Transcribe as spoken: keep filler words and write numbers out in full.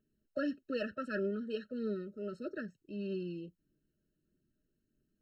pues pudieras pasar unos días con, con nosotras y